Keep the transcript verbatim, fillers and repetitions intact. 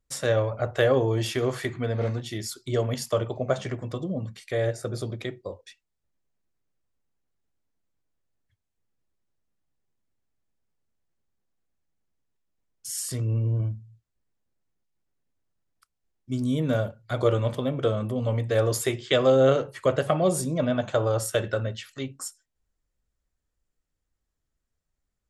Céu, até hoje eu fico me lembrando disso. E é uma história que eu compartilho com todo mundo que quer saber sobre K-pop. Sim. Menina, agora eu não tô lembrando o nome dela. Eu sei que ela ficou até famosinha, né, naquela série da Netflix.